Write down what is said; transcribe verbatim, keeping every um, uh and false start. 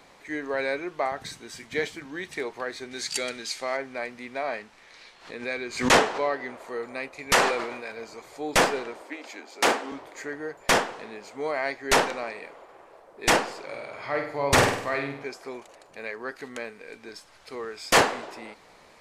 accurate right out of the box. The suggested retail price on this gun is five ninety-nine, and that is a real bargain for a nineteen eleven that has a full set of features, a smooth trigger, and is more accurate than I am. It's a high quality fighting pistol, and I recommend this Taurus E T.